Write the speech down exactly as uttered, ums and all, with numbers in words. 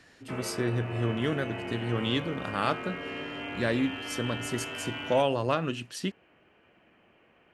que você reuniu, né, do que teve reunido na ata, e aí você, você, você cola lá no DeepSeek